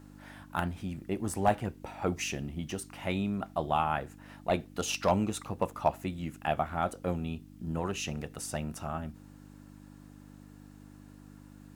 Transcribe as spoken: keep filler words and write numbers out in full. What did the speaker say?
And he, it was like a potion. He just came alive, like the strongest cup of coffee you've ever had, only nourishing at the same time.